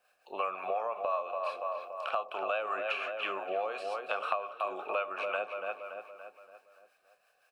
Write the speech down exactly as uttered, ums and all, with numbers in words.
Learn more about how to leverage your voice and how to leverage net.